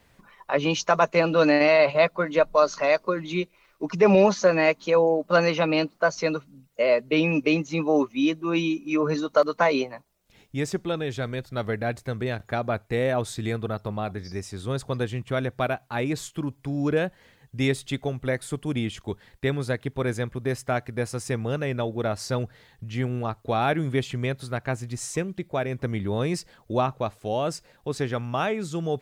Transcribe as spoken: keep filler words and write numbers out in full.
a gente está batendo, né, recorde após recorde, o que demonstra, né, que o planejamento está sendo é, bem, bem desenvolvido e, e o resultado está aí, né? E esse planejamento, na verdade, também acaba até auxiliando na tomada de decisões quando a gente olha para a estrutura deste complexo turístico. Temos aqui, por exemplo, o destaque dessa semana, a inauguração de um aquário, investimentos na casa de cento e quarenta milhões, o Aquafoz, ou seja, mais uma